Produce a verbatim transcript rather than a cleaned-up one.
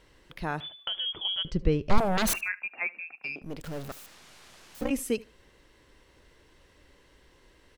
podcast to be and must be taking medical advice. Please seek